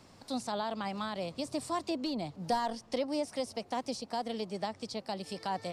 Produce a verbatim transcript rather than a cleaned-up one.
Un salar mai mare este foarte bine, dar trebuie să respectate și cadrele didactice calificate.